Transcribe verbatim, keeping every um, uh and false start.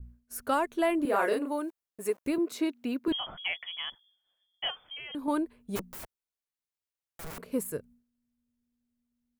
سکاٹ لینڈ یارڈن ووٚن زِ تِم چھِ ٹیپُک ہُنٛد حصہٕ۔